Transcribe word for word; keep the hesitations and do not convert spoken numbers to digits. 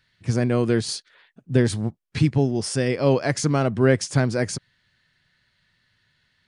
because I know there's there's people will say, oh, X amount of bricks times X